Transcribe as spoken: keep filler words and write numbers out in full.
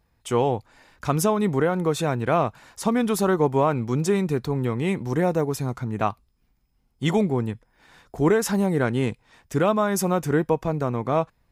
감사원이 무례한 것이 아니라 서면 조사를 거부한 문재인 대통령이 무례하다고 생각합니다. 이공구오 님, 고래 사냥이라니 드라마에서나 들을 법한 단어가